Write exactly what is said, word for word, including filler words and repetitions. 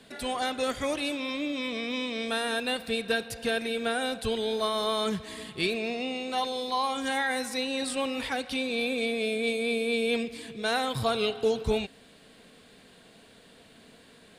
أبحر ما نفدت كلمات الله إن الله عزيز حكيم ما خلقكم